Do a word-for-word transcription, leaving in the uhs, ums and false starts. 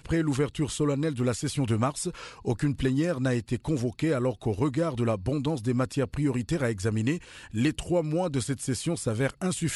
Après l'ouverture solennelle de la session de mars, aucune plénière n'a été convoquée alors qu'au regard de l'abondance des matières prioritaires à examiner, les trois mois de cette session s'avèrent insuffisants.